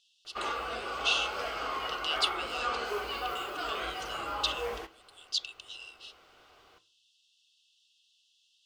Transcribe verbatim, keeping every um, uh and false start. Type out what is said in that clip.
But that's really all of the dire regrets people have.